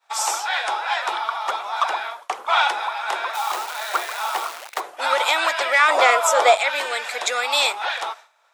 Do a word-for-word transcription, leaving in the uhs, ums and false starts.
We would end with the round dance so that everyone could join in.